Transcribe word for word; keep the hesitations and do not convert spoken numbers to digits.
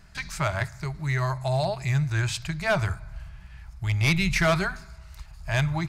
basic fact that we are all in this together. We need each other, and we